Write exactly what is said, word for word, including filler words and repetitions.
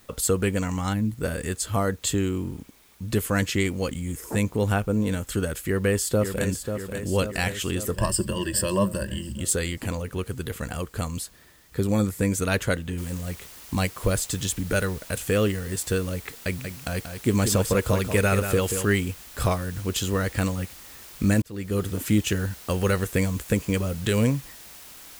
so big in our mind that it's hard to differentiate what you think will happen, you know, through that fear-based stuff fear-based and stuff fear-based what stuff, actually is the possibility. So I love that you, you say you kind of like look at the different outcomes, because one of the things that I try to do in like my quest to just be better at failure is to like I, I, I give myself what I call a get out of fail free card, which is where I kind of like mentally go to the future of whatever thing I'm thinking about doing